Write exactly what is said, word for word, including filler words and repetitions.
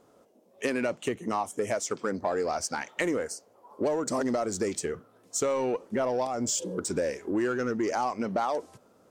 ended up kicking off the Hester Prynne party last night. Anyways, what we're talking about is day two. So got a lot in store today. We are going to be out and about